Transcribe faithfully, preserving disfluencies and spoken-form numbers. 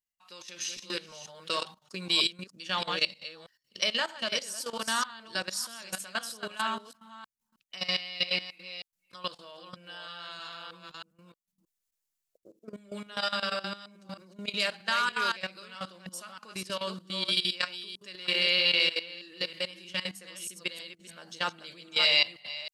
c'è uscito del mondo, quindi diciamo che è l'altra persona, la persona che sta da sola è, non lo so, un, un, un miliardario che ha donato un sacco di soldi a tutte le, le beneficenze possibili e immaginabili, quindi è, è